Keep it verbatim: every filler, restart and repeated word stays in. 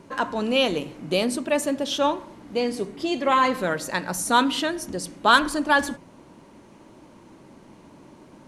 a ponerle en su presentación, en sus key drivers and assumptions, del Banco Central